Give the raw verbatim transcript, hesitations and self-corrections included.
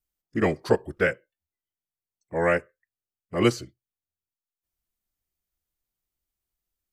He don't truck with that. All right? Now listen.